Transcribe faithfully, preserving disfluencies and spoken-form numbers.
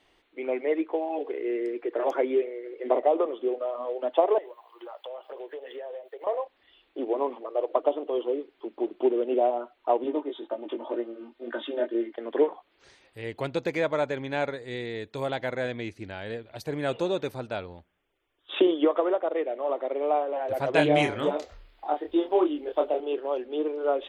vino el médico que, que trabaja ahí en, en Baracaldo, nos dio una, una charla y bueno, la, todas las precauciones ya de antemano y bueno, nos mandaron para casa, entonces hoy pude, pude venir a, a Oviedo, que se está mucho mejor en, en Casina que, que en otro lado. Eh, ¿Cuánto te queda para terminar eh, toda la carrera de medicina? ¿Has terminado todo o te falta algo? Sí, yo acabé la carrera, ¿no? La carrera la, la, la falta el M I R, ¿no? Hace tiempo y me falta el M I R, ¿no? El M I R, al